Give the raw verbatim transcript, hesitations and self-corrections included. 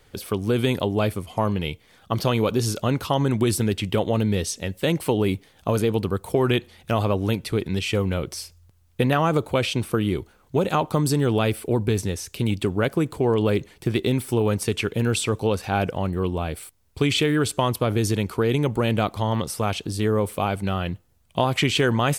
It's for living a life of harmony. I'm telling you what, this is uncommon wisdom that you don't want to miss. And thankfully, I was able to record it, and I'll have a link to it in the show notes. And now I have a question for you. What outcomes in your life or business can you directly correlate to the influence that your inner circle has had on your life? Please share your response by visiting creatingabrand.com slash 059. I'll actually share my